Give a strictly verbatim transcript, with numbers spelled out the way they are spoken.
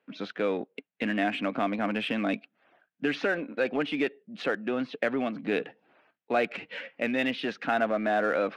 Francisco International Comic Competition. Like, there's certain, like, once you get start doing, everyone's good. Like, and then it's just kind of a matter of